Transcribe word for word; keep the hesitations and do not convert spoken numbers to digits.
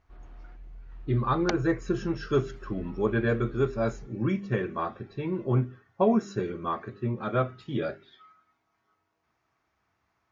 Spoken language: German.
Im angelsächsischen Schrifttum wurde der Begriff als Retail-Marketing und Wholesale-Marketing adaptiert.